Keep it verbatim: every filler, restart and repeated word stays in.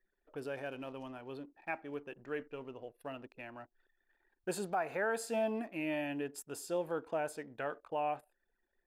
because I had another one that I wasn't happy with that draped over the whole front of the camera. This is by Harrison, and it's the Silver Classic Dark Cloth.